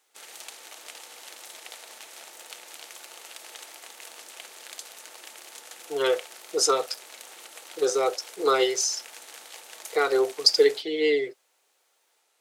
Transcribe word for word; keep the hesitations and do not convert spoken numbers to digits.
É, exato, exato. Mas, cara, eu gostaria que